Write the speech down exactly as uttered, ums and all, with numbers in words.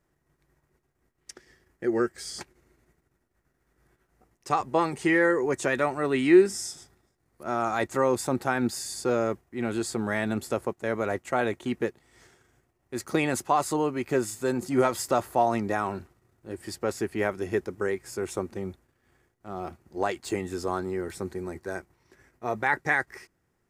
It works. Top bunk here, which I don't really use. Uh, I throw sometimes, uh, you know, just some random stuff up there, but I try to keep it as clean as possible because then you have stuff falling down, if especially if you have to hit the brakes or something, uh, light changes on you or something like that. Uh, backpack